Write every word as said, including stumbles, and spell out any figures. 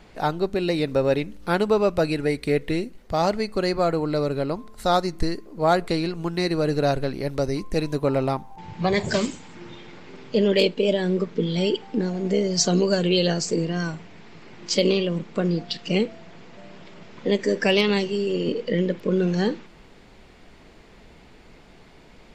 அங்குப்பிள்ளை என்பவரின் அனுபவ பகிர்வை கேட்டு பார்வை குறைபாடு உள்ளவர்களும் சாதித்து வாழ்க்கையில் முன்னேறி வருகிறார்கள் என்பதை தெரிந்து கொள்ளலாம். வணக்கம், என்னுடைய பேர் அங்குப்பிள்ளை. நான் வந்து சமூக அறிவியல் ஆசிரியராக சென்னையில் ஒர்க் பண்ணிகிட்ருக்கேன். எனக்கு கல்யாணம் ஆகி ரெண்டு பொண்ணுங்க.